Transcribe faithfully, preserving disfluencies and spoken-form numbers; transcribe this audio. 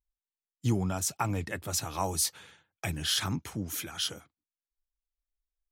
Jonas angelt etwas heraus, eine Shampooflasche.